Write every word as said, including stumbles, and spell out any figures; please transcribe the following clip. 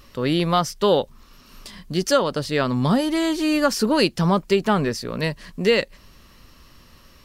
と言いますと、実は私、あの、マイレージがすごい溜まっていたんですよね。で、